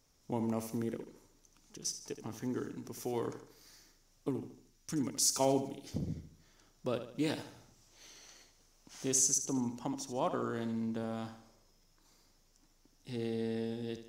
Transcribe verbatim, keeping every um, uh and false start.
warm enough for me to just dip my finger in before it'll pretty much scald me. But yeah, this system pumps water, and uh, it